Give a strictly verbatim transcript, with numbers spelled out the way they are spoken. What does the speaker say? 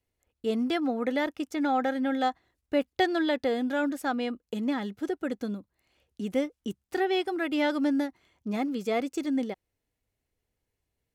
എൻറെ modular kitchen ഓർഡറിനുള്ള പെട്ടെന്നുള്ള turnaround സമയം എന്നെ അത്ഭുതപ്പെടുത്തുന്നു. ഇത് ഇത്ര വേഗം റെഡിയാകുമെന്ന് ഞാൻ വിചാരിച്ചിരുന്നില്ല!